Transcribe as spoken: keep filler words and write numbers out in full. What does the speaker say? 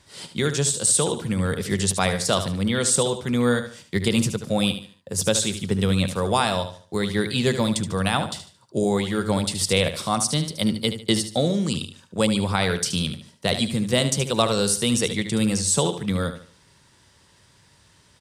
You're just a solopreneur if you're just by yourself. And when you're a solopreneur, you're getting to the point, especially if you've been doing it for a while, where you're either going to burn out or you're going to stay at a constant. And it is only when you hire a team that you can then take a lot of those things that you're doing as a solopreneur